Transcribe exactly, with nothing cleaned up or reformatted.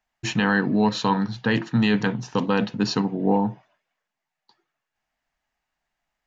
Revolutionary War songs date from the events that led to the Civil War.